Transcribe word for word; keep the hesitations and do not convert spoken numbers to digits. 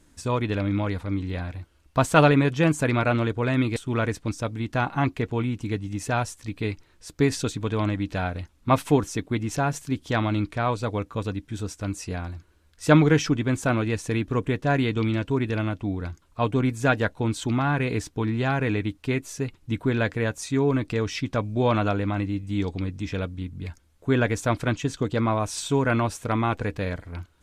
tesori della memoria familiare. Passata l'emergenza rimarranno le polemiche sulla responsabilità anche politica di disastri che spesso si potevano evitare, ma forse quei disastri chiamano in causa qualcosa di più sostanziale. Siamo cresciuti pensando di essere i proprietari e i dominatori della natura, autorizzati a consumare e spogliare le ricchezze di quella creazione che è uscita buona dalle mani di Dio, come dice la Bibbia, quella che San Francesco chiamava Sora Nostra Madre Terra.